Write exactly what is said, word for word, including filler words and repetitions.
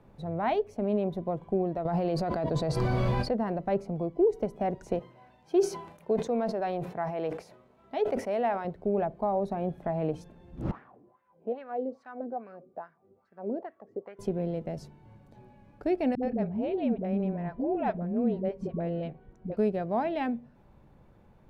see on väiksem inimese poolt kuuldava helisagedusest, see tähendab väiksem kui kuusteist hertsi, siis kutsume seda infraheliks. Näiteks elevant kuuleb ka osa infrahelist. Helivaljust saame ka mõõta. Seda mõõdetakse detsibellides. Kõige nõrgem heli, mida inimene kuuleb, on null detsibelli ja kõige valjem